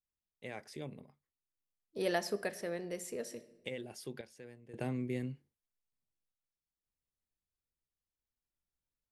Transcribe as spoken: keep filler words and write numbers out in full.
Es acción nomás. Y el azúcar se vende sí o sí. El azúcar se vende también.